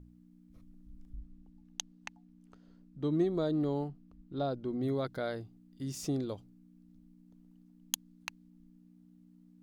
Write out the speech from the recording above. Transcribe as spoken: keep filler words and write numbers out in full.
Domi ma nyo la domi wakai isin lo.